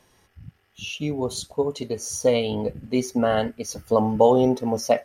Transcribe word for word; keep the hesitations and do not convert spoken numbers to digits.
She was quoted as saying, "This man is a flamboyant homosexual".